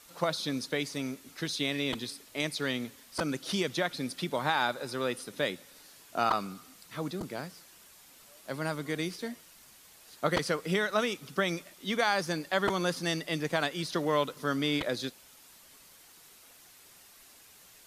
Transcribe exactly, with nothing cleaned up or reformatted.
questions facing Christianity and just answering some of the key objections people have as it relates to faith. Um, how we doing, guys? Everyone have a good Easter? Okay, so here, let me bring you guys and everyone listening into kind of Easter world for me as just